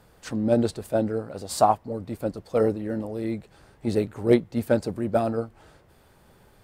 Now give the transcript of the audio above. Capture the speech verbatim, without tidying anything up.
tremendous defender as a sophomore defensive player of the year in the league. He's a great defensive rebounder.